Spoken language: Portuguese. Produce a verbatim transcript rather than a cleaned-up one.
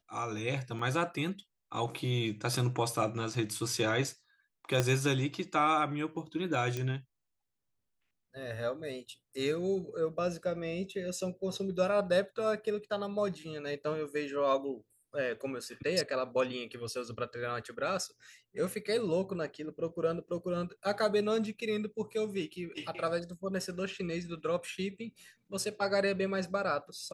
alerta, mais atento ao que está sendo postado nas redes sociais, porque às vezes é ali que está a minha oportunidade, né? É, realmente. Eu, eu basicamente, eu sou um consumidor adepto àquilo que está na modinha, né? Então eu vejo algo, é, como eu citei, aquela bolinha que você usa para treinar o antebraço, eu fiquei louco naquilo, procurando, procurando. Acabei não adquirindo porque eu vi que através do fornecedor chinês do dropshipping, você pagaria bem mais barato.